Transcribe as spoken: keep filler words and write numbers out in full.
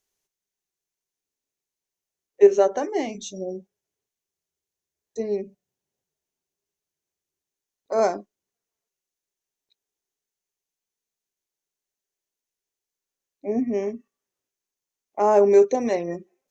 Exatamente, né? Sim. Ah, uhum. Ah, o meu também, né?